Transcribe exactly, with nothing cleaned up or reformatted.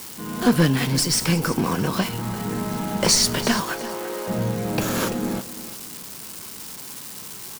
Aber nein, es ist kein Kummer, Honoré. Es ist Bedauern.